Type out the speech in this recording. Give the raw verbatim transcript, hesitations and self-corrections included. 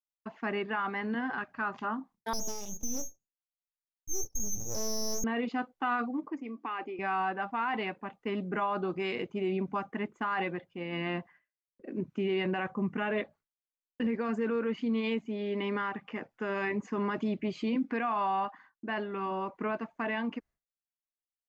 A fare il ramen a casa? No, tardi. Una ricetta comunque simpatica da fare, a parte il brodo che ti devi un po' attrezzare perché eh, ti devi andare a comprare le cose loro cinesi nei market, eh, insomma, tipici, però bello, ho provato a fare anche